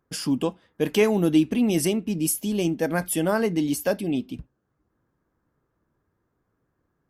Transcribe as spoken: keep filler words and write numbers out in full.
conosciuto perché è uno dei primi esempi di stile internazionale degli Stati Uniti.